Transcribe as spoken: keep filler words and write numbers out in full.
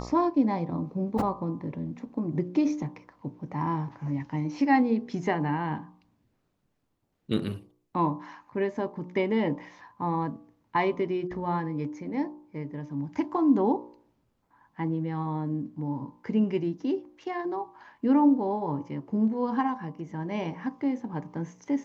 수학이나 이런 공부학원들은 조금 늦게 시작해, 그것보다. 그럼 약간 시간이 비잖아. 응, 응. 어, 그래서 그때는, 어, 아이들이 좋아하는 예체능, 예를 들어서 뭐 태권도, 아니면 뭐 그림 그리기, 피아노, 이런 거 이제 공부하러 가기 전에 학교에서 받았던 스트레스